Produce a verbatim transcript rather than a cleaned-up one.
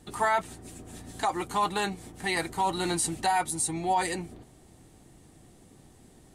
A crab, a couple of codlin. Pete had a codlin and some dabs and some whiting.